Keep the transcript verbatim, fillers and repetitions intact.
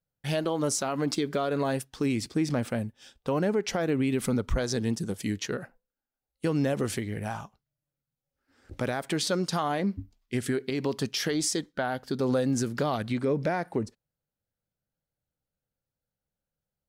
handle the sovereignty of God in life, please, please, my friend, don't ever try to read it from the present into the future. You'll never figure it out. But after some time, if you're able to trace it back through the lens of God, you go backwards.